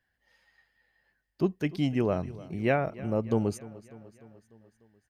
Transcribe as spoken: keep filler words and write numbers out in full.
Тут такие дела. Я на одном из